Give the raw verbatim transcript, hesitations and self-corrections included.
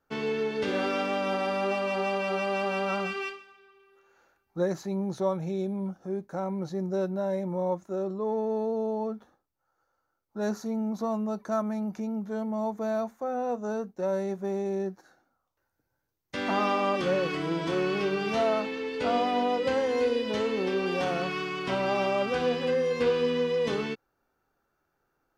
Blessings on him who comes in the name of the Lord. Blessings on the coming kingdom of our father David. Alleluia, alleluia, alleluia.